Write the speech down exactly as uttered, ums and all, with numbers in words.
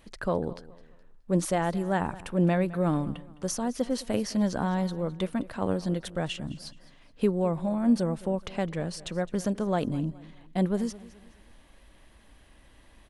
cold. When sad, he laughed. When merry, groaned. The sides of his face and his eyes were of different colors and expressions. He wore horns or a forked headdress to represent the lightning, and with his